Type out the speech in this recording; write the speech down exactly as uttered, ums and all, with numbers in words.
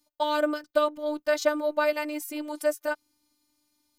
Form तो भोव तशा मोबायलांनी सिमूच आसता.